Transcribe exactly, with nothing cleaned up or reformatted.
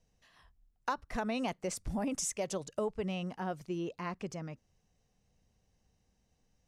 Upcoming at this point, scheduled opening of the academic